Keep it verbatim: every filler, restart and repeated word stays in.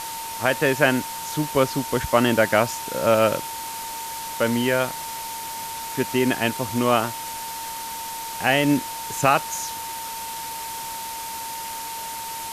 Heute ist ein super, super spannender Gast äh, bei mir, für den einfach nur ein Satz